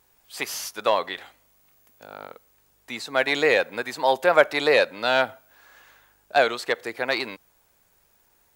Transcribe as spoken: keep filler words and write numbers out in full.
siste dager. De som er de ledende, de som alltid har vært de ledende euroskeptikerne innen